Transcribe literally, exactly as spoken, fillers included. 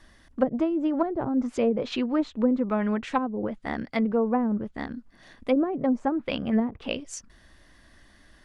But Daisy went on to say that she wished Winterbourne would travel with them and go round with them. They might know something in that case.